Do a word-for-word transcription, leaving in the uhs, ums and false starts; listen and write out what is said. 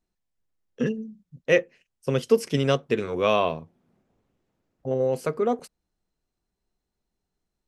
え、その一つ気になってるのが、この桜子